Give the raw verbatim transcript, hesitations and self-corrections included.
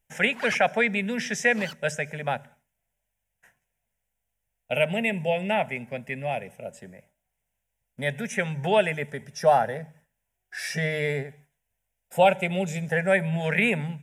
frică și apoi minuni și semne. Ăsta e climatul. Rămânem bolnavi în continuare, frații mei. Ne ducem bolile pe picioare și foarte mulți dintre noi murim